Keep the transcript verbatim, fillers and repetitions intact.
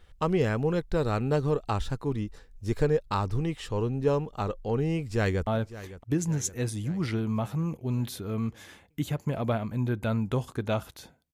আমি এমন একটা রান্নাঘর আশা করি যেখানে আধুনিক সরঞ্জাম আর অনেক জায়গা থাকে। Business as usual machen und ähm, ich habe mir aber am Ende dann doch gedacht,